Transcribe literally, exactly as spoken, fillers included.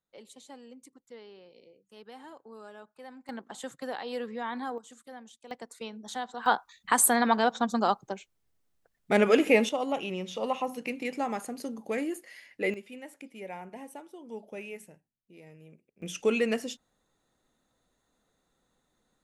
الشاشة اللي انت كنت جايباها، ولو كده ممكن ابقى اشوف كده اي ريفيو عنها واشوف كده المشكلة كانت فين، عشان انا بصراحة حاسة ان انا معجبة بسامسونج اكتر. ما انا بقولك هي ان شاء الله، يعني ان شاء الله حظك انت يطلع مع سامسونج كويس. لان في ناس كتير عندها سامسونج وكويسة، يعني مش كل الناس.